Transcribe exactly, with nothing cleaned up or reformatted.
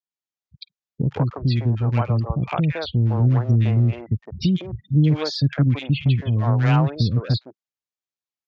Welcome to the Ramadan podcast for Wednesday, May fifteenth. U S Deputy Teachers are rallying for